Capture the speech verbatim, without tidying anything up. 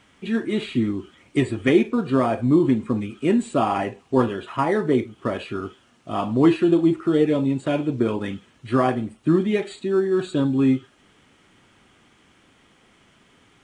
Your issue is vapor drive moving from the inside, where there's higher vapor pressure, uh, moisture that we've created on the inside of the building, driving through the exterior assembly